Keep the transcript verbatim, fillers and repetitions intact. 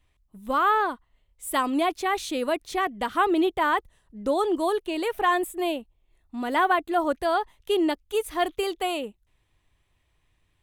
व्वा! सामन्याच्या शेवटच्या दहा मिनिटांत दोन गोल केले फ्रान्सने! मला वाटलं होतं की नक्कीच हरतील ते.